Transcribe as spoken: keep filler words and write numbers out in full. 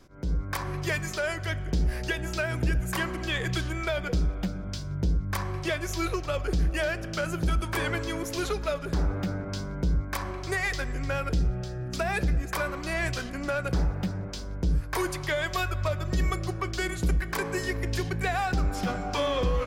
Я не знаю, как ты, я не знаю, где ты, с кем ты, мне это не надо. Я не слышал правды, я от тебя за все это время не услышал правды. Мне это не надо, знаешь, как ни странно, мне это не надо. Утекаю водопадом, не могу поверить, что когда-то я хочу быть рядом с тобой.